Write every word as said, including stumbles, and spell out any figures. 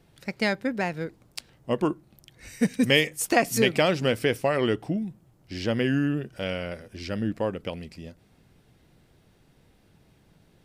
Fait que t'es un peu baveux. Un peu. Mais, mais quand je me fais faire le coup, j'ai jamais eu, euh, j'ai jamais eu peur de perdre mes clients.